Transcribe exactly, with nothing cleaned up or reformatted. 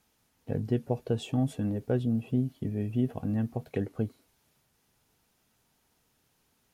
La déportation, ce n'est pas une fille qui veut vivre à n'importe quel prix.